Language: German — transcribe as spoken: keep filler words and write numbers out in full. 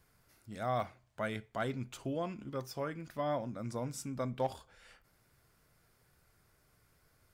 ja, bei beiden Toren überzeugend war und ansonsten dann doch